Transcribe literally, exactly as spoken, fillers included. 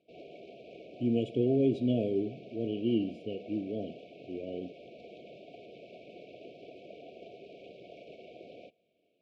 You must always know what it is that you want, the old